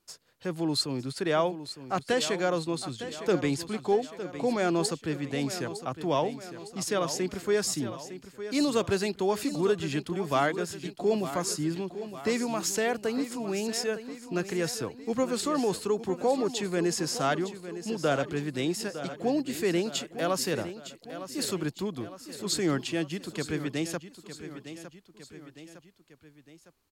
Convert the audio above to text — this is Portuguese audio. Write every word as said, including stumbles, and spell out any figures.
Revolução Industrial, Revolução Industrial até chegar aos nossos dias. Também explicou como é a nossa Previdência atual e se ela sempre foi assim. E nos apresentou a figura de Getúlio Vargas e como o fascismo teve uma certa influência na criação. O professor mostrou por qual motivo é necessário mudar a Previdência e quão diferente ela será. E, sobretudo, o senhor tinha dito que a Previdência